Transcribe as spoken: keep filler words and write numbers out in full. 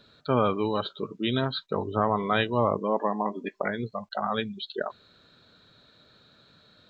Es tracta de dues turbines que usaven l'aigua de dos ramals diferents del canal industrial.